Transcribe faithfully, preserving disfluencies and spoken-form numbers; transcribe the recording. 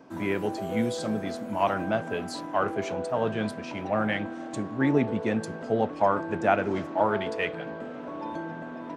Be able to use some of these modern methods, artificial intelligence, machine learning, to really begin to pull apart the data that we've already taken.